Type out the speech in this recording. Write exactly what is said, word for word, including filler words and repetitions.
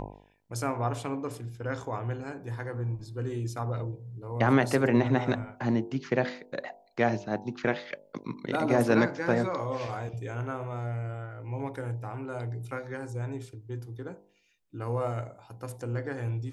مثلا ما بعرفش انضف الفراخ واعملها، دي حاجه بالنسبه لي صعبه قوي، اللي يا هو عم خلاص اعتبر ان ان احنا احنا انا. هنديك فراخ جاهزة، هديك فراخ لا لو جاهزة فراخ انك جاهزه تطيب. اه عادي يعني، انا ما... ماما كانت عامله فراخ جاهزه يعني في البيت وكده، اللي هو حطها في التلاجة، هي نضيفة